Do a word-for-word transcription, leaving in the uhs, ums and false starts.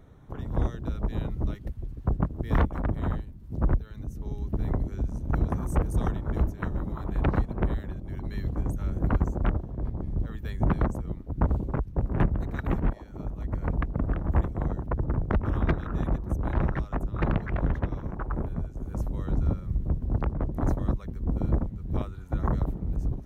pretty hard uh, being like being a new parent during this whole thing, because it was it's, it's already new to everyone, and being a parent is new to me because uh, it was everything's new. So it kind of hit me uh, like a pretty hard. But um, I did get to spend a lot of time with my child as, as far as um as far as like the, the the positives that I got from this whole